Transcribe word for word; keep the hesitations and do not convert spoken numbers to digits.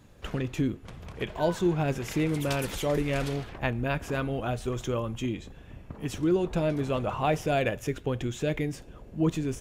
twenty-two. It also has the same amount of starting ammo and max ammo as those two L M Gs. Its reload time is on the high side at six point two seconds, which is a